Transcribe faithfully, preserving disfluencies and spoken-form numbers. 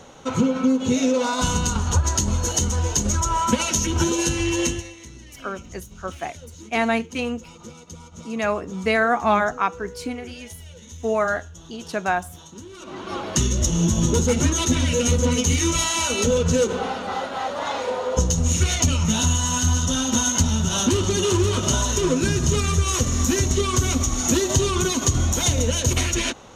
Earth is perfect. And I think, you know, there are opportunities for each of us.